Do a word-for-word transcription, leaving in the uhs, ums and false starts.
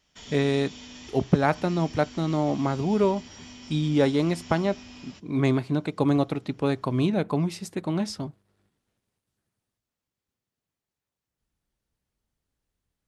eh, o plátano, plátano maduro. Y allá en España me imagino que comen otro tipo de comida. ¿Cómo hiciste con eso?